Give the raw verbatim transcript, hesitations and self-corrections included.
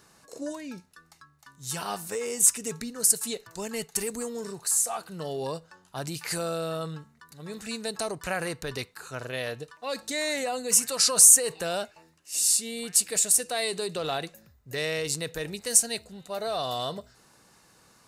Cui? Ia vezi cât de bine o să fie. Bă, ne trebuie un rucsac nouă. Adică am umplut inventarul prea repede, cred. Ok, am găsit o șosetă. Și ci că șoseta e doi dolari. Deci ne permitem să ne cumpărăm